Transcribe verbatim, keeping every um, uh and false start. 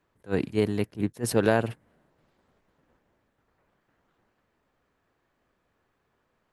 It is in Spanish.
Y el eclipse solar,